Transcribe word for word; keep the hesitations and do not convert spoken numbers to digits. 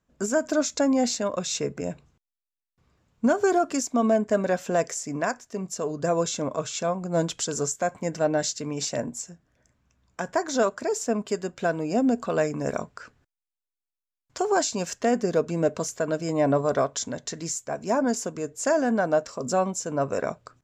zatroszczenia się o siebie. Nowy rok jest momentem refleksji nad tym, co udało się osiągnąć przez ostatnie dwanaście miesięcy, a także okresem, kiedy planujemy kolejny rok. To właśnie wtedy robimy postanowienia noworoczne, czyli stawiamy sobie cele na nadchodzący nowy rok.